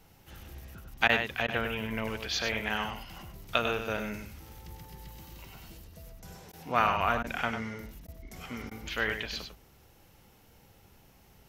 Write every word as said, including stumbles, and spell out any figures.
I, I don't even know what to say now, other than, wow, I, I'm, I'm very disappointed.